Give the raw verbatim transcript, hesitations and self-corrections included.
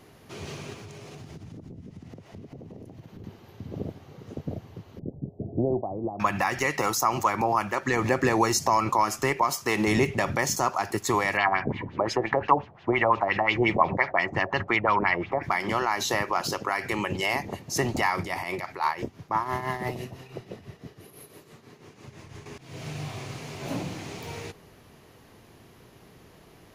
Như vậy là mình đã giới thiệu xong về mô hình W W E Stone Cold Steve Austin Elite The Best of Attitude Era. Mình xin kết thúc video tại đây. Hy vọng các bạn sẽ thích video này. Các bạn nhớ like, share và subscribe kênh mình nhé. Xin chào và hẹn gặp lại. Bye.